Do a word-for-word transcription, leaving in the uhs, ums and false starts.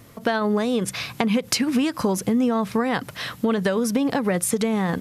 lanes and hit two vehicles in the off-ramp, one of those being a red sedan.